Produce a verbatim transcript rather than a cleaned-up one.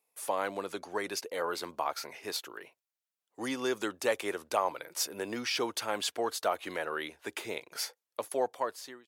Find one of the greatest eras in boxing history. Relive their decade of dominance in the new Showtime sports documentary, The Kings, a four-part series.